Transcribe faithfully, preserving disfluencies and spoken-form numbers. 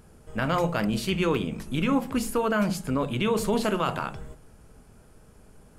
長岡西病院医療福祉相談室の医療ソーシャルワーカー。